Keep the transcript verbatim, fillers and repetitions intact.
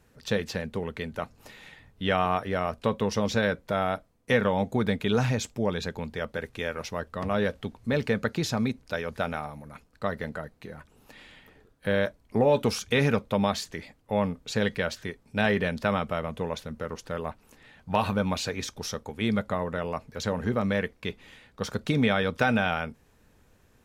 J J:n tulkinta. Ja, ja totuus on se, että ero on kuitenkin lähes puoli sekuntia per kierros, vaikka on ajettu melkeinpä kisamitta jo tänä aamuna kaiken kaikkiaan. Lotus ehdottomasti on selkeästi näiden tämän päivän tulosten perusteella vahvemmassa iskussa kuin viime kaudella, ja se on hyvä merkki, koska Kimi ajoi tänään